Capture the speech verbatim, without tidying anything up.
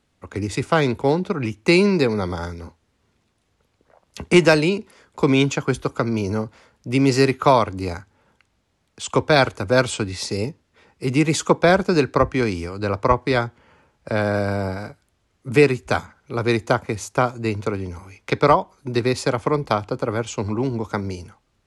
che gli si fa incontro gli tende una mano e da lì comincia questo cammino di misericordia, scoperta verso di sé e di riscoperta del proprio io, della propria eh, verità, la verità che sta dentro di noi, che però deve essere affrontata attraverso un lungo cammino.